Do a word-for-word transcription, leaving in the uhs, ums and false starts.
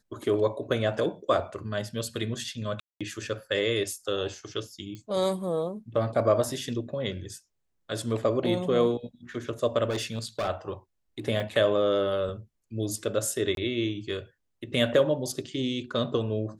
Porque eu acompanhei até o quatro, mas meus primos tinham aqui Xuxa Festa, Xuxa Circo, Aham, então eu acabava assistindo com eles. Mas o meu favorito é uhum. o Xuxa Só para Baixinhos quatro. E tem aquela música da sereia. E tem até uma música que cantam no